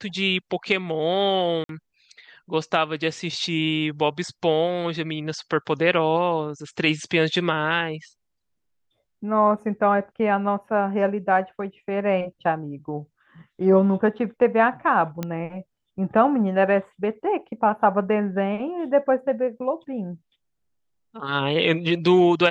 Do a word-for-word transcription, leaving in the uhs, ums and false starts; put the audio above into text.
muito de Pokémon, gostava de assistir Bob Esponja, Meninas Superpoderosas, Três Espiãs Demais. Nossa, então é porque a nossa realidade foi diferente, amigo. Eu nunca tive T V a cabo, né? Então, menina, era S B T que passava desenho e depois T V Globinho. Ah, é- de- do, do